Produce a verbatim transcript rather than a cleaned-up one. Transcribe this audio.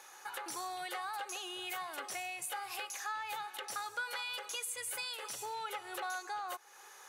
बोला मेरा पैसा है खाया, अब मैं किससे फूल मांगा।